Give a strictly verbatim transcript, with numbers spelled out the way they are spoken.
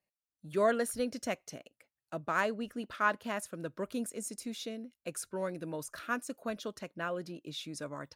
You're listening to Tech Tank, a bi-weekly podcast from the Brookings Institution exploring the most consequential technology issues of our